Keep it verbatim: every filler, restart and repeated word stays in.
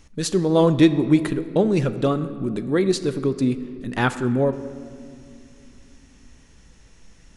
Mister Malone did what we could only have done with the greatest difficulty, and after more